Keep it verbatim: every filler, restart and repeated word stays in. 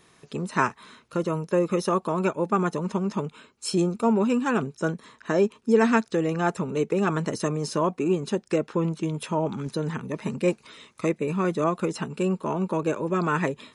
檢查。佢仲對佢所講嘅奧巴馬總統同前國務卿克林頓喺伊拉克、敘利亞同利比亞問題上面所表現出嘅判斷錯誤進行咗抨擊。佢避開咗佢曾經講過嘅奧巴馬係